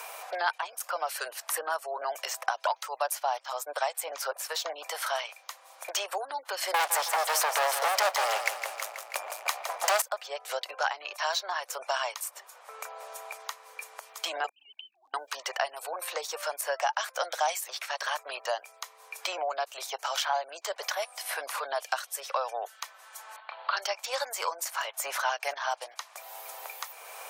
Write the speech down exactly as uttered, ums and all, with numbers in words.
Eine eins Komma fünf Zimmerwohnung ist ab Oktober zweitausenddreizehn zur Zwischenmiete frei. Die Wohnung befindet sich in Düsseldorf-Unterbillig. Das Objekt wird über eine Etagenheizung beheizt. Die Wohnung bietet eine Wohnfläche von ca. achtunddreißig Quadratmetern. Die monatliche Pauschalmiete beträgt fünfhundertachtzig Euro. Kontaktieren Sie uns, falls Sie Fragen haben.